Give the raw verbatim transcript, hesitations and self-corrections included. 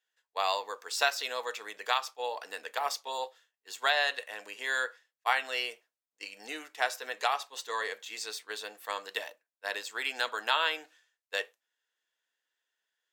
while we're processing over to read the gospel, and then the gospel is read, and we hear finally the New Testament gospel story of Jesus risen from the dead. That is reading number nine, that